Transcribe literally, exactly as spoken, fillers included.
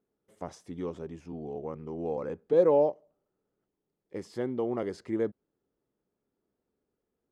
fastidiosa di suo quando vuole, però essendo una che scrive